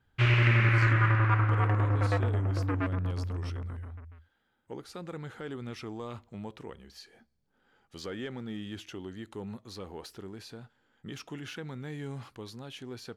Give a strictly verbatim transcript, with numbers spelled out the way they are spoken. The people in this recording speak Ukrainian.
Перервалося і листування з дружиною. Олександра Михайлівна жила у Мотронівці. Взаємини її з чоловіком загострилися. Між Кулішем і нею позначилася